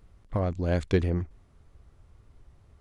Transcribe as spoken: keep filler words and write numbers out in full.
Pod laughed at him.